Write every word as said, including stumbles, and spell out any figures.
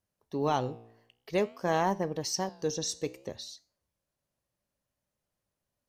actual creu que ha d'abraçar dos aspectes.